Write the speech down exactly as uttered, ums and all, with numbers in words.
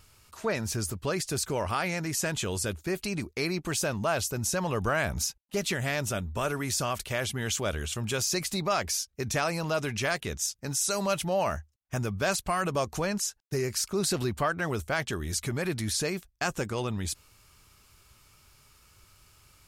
Quince is the place to score high-end essentials at fifty to eighty percent less than similar brands. Get your hands on buttery soft cashmere sweaters from just sixty bucks, Italian leather jackets, and so much more. And the best part about Quince, they exclusively partner with factories committed to safe, ethical, and responsible.